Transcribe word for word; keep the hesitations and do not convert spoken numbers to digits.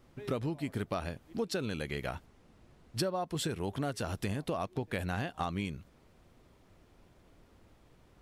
प्रभु की कृपा है, वो चलने लगेगा। जब आप उसे रोकना चाहते हैं तो आपको कहना है आमीन।